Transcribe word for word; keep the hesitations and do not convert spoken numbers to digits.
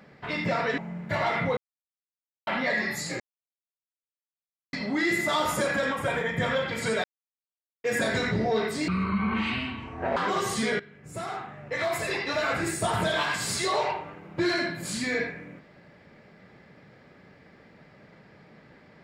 Oui, ça certainement c'est de l'Éternel que cela. Et ça te produit. Monsieur, ça, et comme si il a dit, ça c'est l'action de Dieu.